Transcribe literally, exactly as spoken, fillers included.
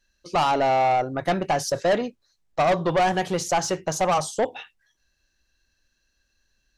تطلع على المكان بتاع السفاري، تقضوا بقى هناك للساعه ستة سبعة الصبح.